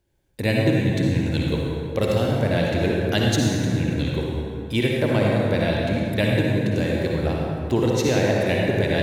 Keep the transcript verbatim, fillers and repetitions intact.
രണ്ട് മിനിറ്റ് നീണ്ടു നിൽക്കും. പ്രധാന പെനാൽറ്റികൾ അഞ്ച് മിനിറ്റ് നീണ്ടു നിൽക്കും. ഇരട്ട മൈനർ പെനാൽറ്റി രണ്ട് മിനിറ്റ് ദൈർഘ്യമുള്ള തുടർച്ചയായ രണ്ട് പെനാൽറ്റി